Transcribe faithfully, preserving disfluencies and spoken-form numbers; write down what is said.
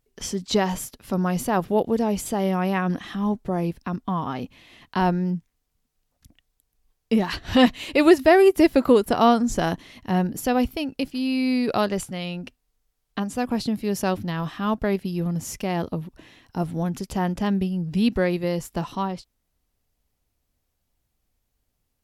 suggest for myself? What would I say I am? How brave am I? Um, yeah, it was very difficult to answer. Um, so I think if you are listening, answer that question for yourself now. How brave are you on a scale of, of one to ten, ten being the bravest, the highest